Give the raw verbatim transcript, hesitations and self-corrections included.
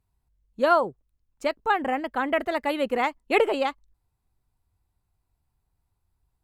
யோவ், check பண்றேன்னு கண்ட இடத்துல கை வைக்கிற, எடு கைய.